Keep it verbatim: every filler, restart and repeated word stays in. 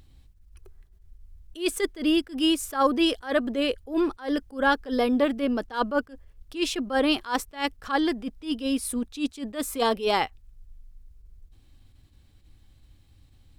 इस तरीक गी सऊदी अरब दे उम्म अल कुरा कैलेंडर दे मताबक किश ब'रें आस्तै ख'ल्ल दित्ती गेई सूची च दस्सेआ गेआ ऐ।